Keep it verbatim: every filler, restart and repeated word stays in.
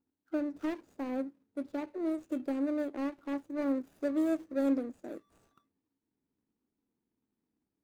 From topside, the Japanese could dominate all possible amphibious landing sites.